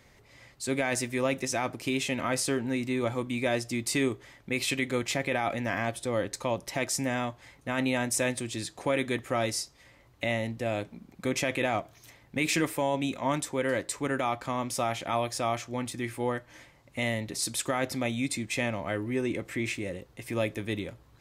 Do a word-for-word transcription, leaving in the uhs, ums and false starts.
So guys, if you like this application, I certainly do. I hope you guys do too. Make sure to go check it out in the App Store. It's called TextNow, ninety-nine cents, which is quite a good price. And uh, go check it out. Make sure to follow me on Twitter at twitter dot com slash alexosh one two three four and subscribe to my YouTube channel. I really appreciate it if you like the video.